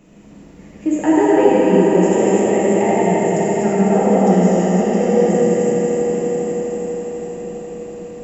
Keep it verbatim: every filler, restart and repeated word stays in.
His other big news was to expect the Atlas to become more than just a retail business.